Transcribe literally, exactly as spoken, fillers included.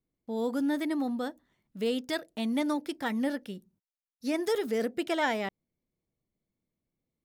പോകുന്നതിന് മുമ്പ് വെയിറ്റർ എന്നെ നോക്കി കണ്ണിറുക്കി. എന്തൊരു വെറുപ്പിക്കലാ അയാൾ.